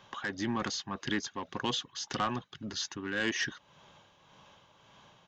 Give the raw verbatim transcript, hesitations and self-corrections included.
необходимо рассмотреть вопрос о странах, предоставляющих